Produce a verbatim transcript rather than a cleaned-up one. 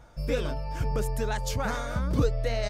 feeling, but still I try. Put that